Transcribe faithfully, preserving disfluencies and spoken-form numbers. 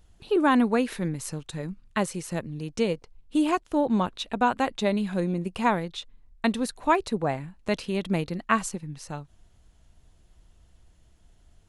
He ran away from Mistletoe, as he certainly did. He had thought much about that journey home in the carriage, and was quite aware that he had made an ass of himself.